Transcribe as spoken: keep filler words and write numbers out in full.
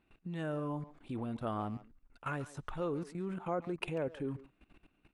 "No," he went on, "I suppose you'd hardly care to."